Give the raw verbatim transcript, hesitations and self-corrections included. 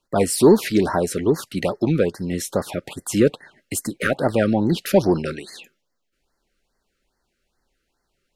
Bei so viel heißer Luft, die der Umweltminister fabriziert, ist die Erderwärmung nicht verwunderlich.